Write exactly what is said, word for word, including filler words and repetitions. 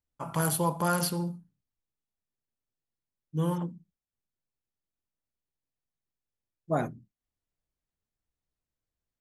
a paso a paso, ¿no? Bueno,